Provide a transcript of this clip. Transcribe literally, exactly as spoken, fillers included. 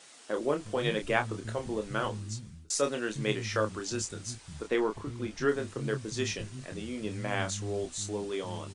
At one point in a gap of the Cumberland Mountains, the Southerners made a sharp resistance, but they were quickly driven from their position, and the Union mass rolled slowly on.